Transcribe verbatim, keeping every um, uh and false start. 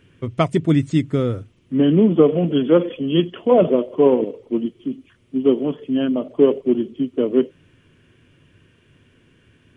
partis politiques. Mais nous avons déjà signé trois accords politiques. Nous avons signé un accord politique avec